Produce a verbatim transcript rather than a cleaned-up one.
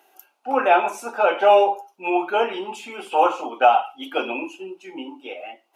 布良斯克州姆格林区所属的一个农村居民点。